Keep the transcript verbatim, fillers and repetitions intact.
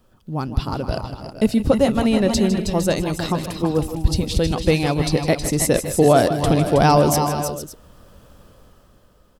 one part of it. If you put that money in a term deposit and you're comfortable with potentially not being able to access it for twenty-four hours,